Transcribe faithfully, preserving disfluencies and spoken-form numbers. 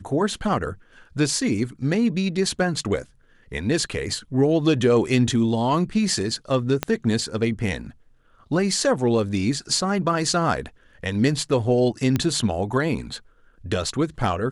coarse powder, the sieve may be dispensed with. In this case, roll the dough into long pieces of the thickness of a pin. Lay several of these side by side and mince the whole into small grains. Dust with powder